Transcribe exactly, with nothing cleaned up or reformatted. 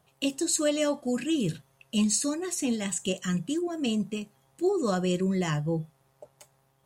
Esto suele ocurrir en zonas en las que antiguamente pudo haber un lago.